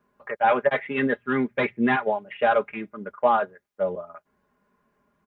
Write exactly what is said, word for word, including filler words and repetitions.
Because I was actually in this room facing that wall, and the shadow came from the closet. So uh,